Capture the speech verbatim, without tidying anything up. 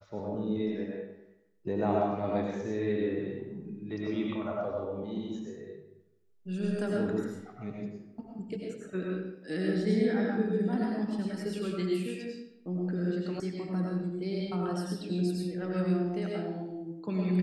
fourni, les, les larmes qu'on a versées, les, les nuits qu'on n'a pas dormi. C'est Je c'est t'avoue que c'est aussi. Oui. compliqué parce que euh, j'ai eu un peu du mal à confirmer ce choix d'études. Donc, euh, j'ai commencé comptabilité. Par la suite, je me suis réorientée en communication